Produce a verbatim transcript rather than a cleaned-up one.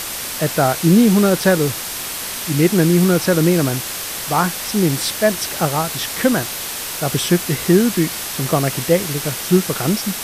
at der i ni hundrede-tallet, i midten af ni hundrede-tallet mener man, var sådan en spansk-arabisk købmand, der besøgte Hedeby, som godt nok i dag ligger syd for grænsen,